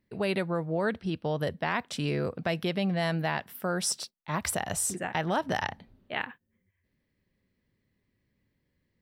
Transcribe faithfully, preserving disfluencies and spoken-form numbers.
way to reward people that backed you by giving them that first access. Exactly. I love that. Yeah.